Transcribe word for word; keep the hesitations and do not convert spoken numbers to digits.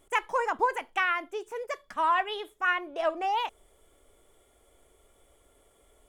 จะคุยกับผู้จัดการที่ฉันจะขอรีฟันเดี๋ยวนี้